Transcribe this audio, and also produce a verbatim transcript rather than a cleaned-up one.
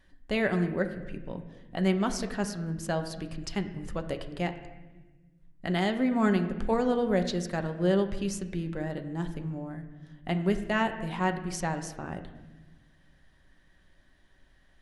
They are only working people, and they must accustom themselves to be content with what they can get. And every morning the poor little wretches got a little piece of bee bread and nothing more, and with that they had to be satisfied.